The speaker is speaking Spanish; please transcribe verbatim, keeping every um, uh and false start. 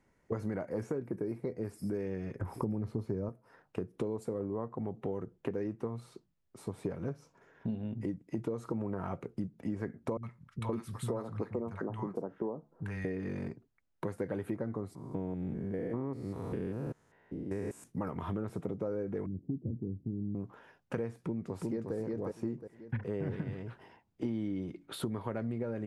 Pues mira, ese el que te dije es de como una sociedad que todo se evalúa como por créditos sociales Ujú. y, y todo es como una app y, y se- todas, todas las Todas personas las con las que personas con las que interactúas interactúas, te, pues te califican con... eh, y es- bueno, más o menos se trata de, de una chica que es un tres punto punto siete o siete, así, eh, y su mejor amiga del